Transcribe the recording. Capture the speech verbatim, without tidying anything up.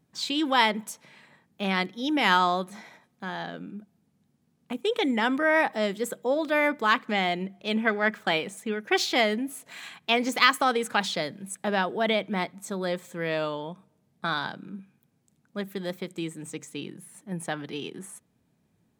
she went and emailed, um, I think, a number of just older Black men in her workplace who were Christians, and just asked all these questions about what it meant to live through, um, live through the fifties and sixties and seventies.